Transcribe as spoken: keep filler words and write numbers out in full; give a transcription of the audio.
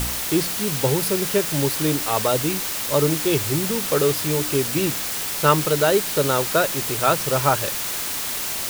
इसकी बहुसंख्यक मुस्लिम आबादी और उनके हिंदू पड़ोसियों के बीच सांप्रदायिक तनाव का इतिहास रहा है।